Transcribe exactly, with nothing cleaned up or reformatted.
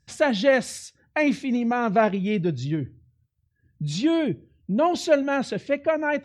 sagesse infiniment variée de Dieu. Dieu non seulement se fait connaître